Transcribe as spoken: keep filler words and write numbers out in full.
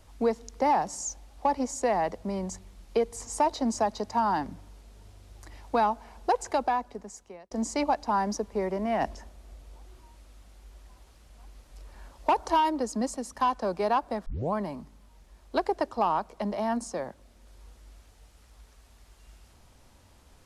With des, what he said means, it's such and such a time. Well, let's go back to the skit and see what times appeared in it. What time does Missus Kato get up every morning? Look at the clock and answer.